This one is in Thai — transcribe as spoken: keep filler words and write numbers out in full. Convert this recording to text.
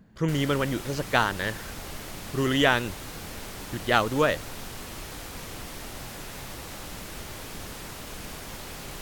พรุ่งนี้มันวันหยุดเทศกาลนะรู้หรือยังหยุดยาวด้วย